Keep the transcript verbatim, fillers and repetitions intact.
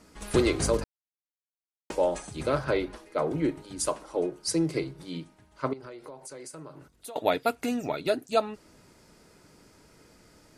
歡迎收聽播，而家係九月二十號星期二，下面係國際新聞。作為北京唯一陰